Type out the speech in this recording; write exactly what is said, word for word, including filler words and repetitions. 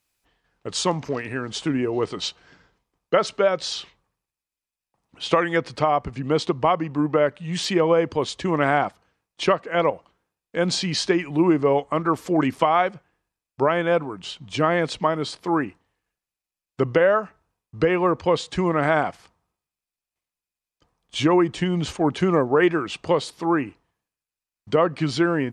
at some point here in studio with us. Best bets, starting at the top. If you missed it, Bobby Brubeck, U C L A plus two and a half. Chuck Edel, N C State Louisville under forty-five. Brian Edwards, Giants minus three. The Bear, Baylor plus two and a half. Joey Tunes Fortuna, Raiders plus three. Doug Kazarian,